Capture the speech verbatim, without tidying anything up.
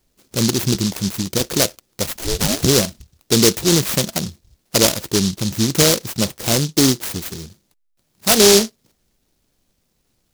damit es mit dem Computer klappt. Das ist höher, denn der Ton ist schon an, aber auf dem Computer ist noch kein Bild zu sehen. Hallo!